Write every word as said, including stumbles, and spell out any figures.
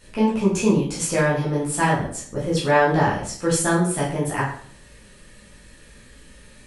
Ken continued to stare on him in silence with his round eyes for some seconds after.